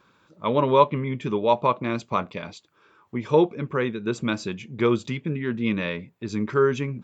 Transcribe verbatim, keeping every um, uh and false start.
I want to welcome you to the Wapak Naz podcast. We hope and pray that this message goes deep into your D N A, is encouraging,